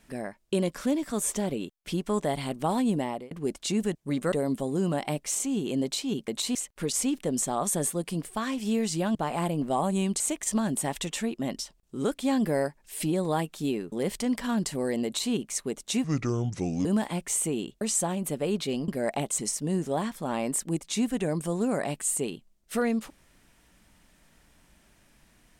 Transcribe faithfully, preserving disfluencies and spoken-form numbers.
In a clinical study, people that had volume added with Juvederm Voluma X C in the cheek the cheeks perceived themselves as looking five years young by adding volume six months after treatment. Look younger, feel like you. Lift and contour in the cheeks with Juvederm Voluma X C. Or signs of aging or at to smooth laugh lines with Juvederm Volure X C. For imp-